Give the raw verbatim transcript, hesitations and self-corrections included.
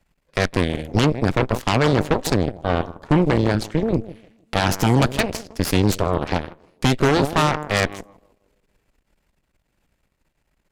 at øh, mængden af folk, der fravælger frugtting og kun vælger streaming, er steget markant det seneste år her. Det er gået fra, at